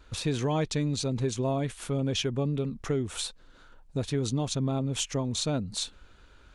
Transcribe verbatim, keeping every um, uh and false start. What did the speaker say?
His writings and his life furnish abundant proofs that he was not a man of strong sense.